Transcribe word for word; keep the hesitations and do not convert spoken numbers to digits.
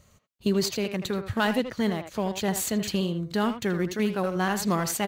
He was taken to a private clinic for just in team Doctor Rodrigo Lasmar said.